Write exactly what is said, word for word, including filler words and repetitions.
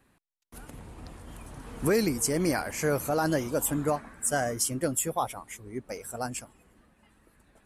威里杰米尔是荷兰的一个村庄，在行政区划上属于北荷兰省。